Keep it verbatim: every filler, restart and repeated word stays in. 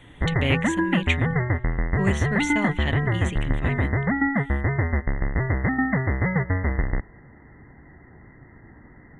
to beg some matron, who has herself had an easy confinement.